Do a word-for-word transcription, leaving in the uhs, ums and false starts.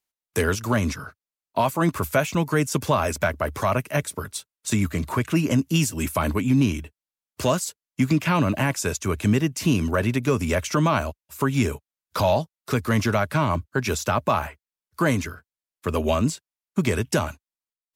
There's Grainger, offering professional-grade supplies backed by product experts so you can quickly and easily find what you need. Plus, you can count on access to a committed team ready to go the extra mile for you. Call, click Grainger dot com, or just stop by. Grainger, for the ones who get it done.